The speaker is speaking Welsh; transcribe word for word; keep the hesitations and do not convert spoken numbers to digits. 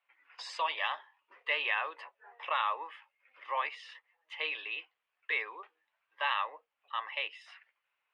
Soia, deuawd, prawf, roes, teulu, byw, ddaw, amheus.